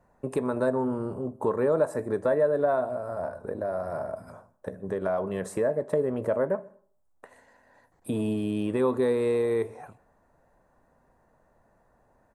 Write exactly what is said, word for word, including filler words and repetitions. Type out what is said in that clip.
Hay que mandar un, un correo a la secretaria de la, de la, de, de la universidad, ¿cachai? De mi carrera. Y tengo que